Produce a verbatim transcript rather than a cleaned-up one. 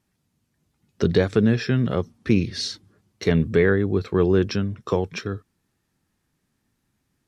The definition of peace can vary with religion, culture.